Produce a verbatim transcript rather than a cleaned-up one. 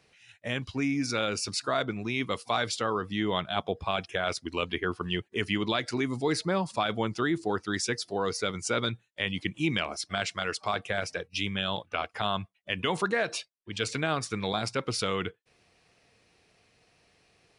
And please uh, subscribe and leave a five-star review on Apple Podcasts. We'd love to hear from you. If you would like to leave a voicemail, five one three, four three six, four oh seven seven. And you can email us, mash matters podcast at gmail dot com. And don't forget, we just announced in the last episode,